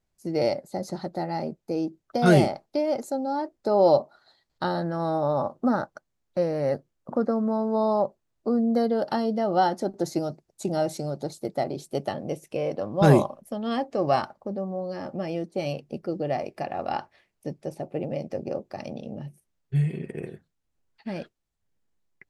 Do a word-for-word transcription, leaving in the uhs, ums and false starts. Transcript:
で最初働いていはい。て、で、その後、あの、まあ、えー子供を産んでる間は、ちょっと仕事、違う仕事してたりしてたんですけれどはい。も、その後は子供が、まあ、幼稚園行くぐらいからは、ずっとサプリメント業界にいます。えーはい。